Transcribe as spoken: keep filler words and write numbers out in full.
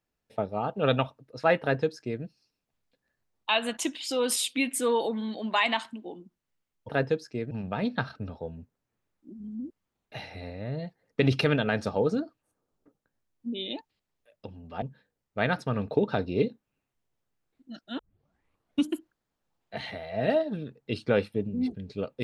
verraten oder noch zwei, drei Tipps geben? Also der Tipp so, es spielt so um um Weihnachten rum. drei Tipps geben? Um Weihnachten rum? Mhm. Hä? Bin ich Kevin allein zu Hause? Ne. Um Wei Weihnachtsmann und Co. KG? Mhm. Hä? Ich glaube, ich bin ich bin gl